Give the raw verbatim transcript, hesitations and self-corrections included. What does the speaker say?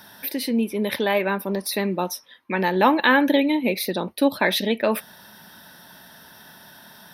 Durfde ze niet in de glijbaan van het zwembad, maar na lang aandringen heeft ze dan toch haar schrik over...